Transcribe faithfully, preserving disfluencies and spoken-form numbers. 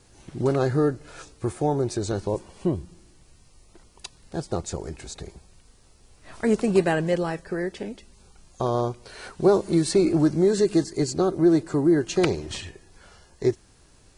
When I heard performances, I thought, hmm, that's not so interesting. Are you thinking about a midlife career change? Uh, well, you see, with music, it's, it's not really career change. It,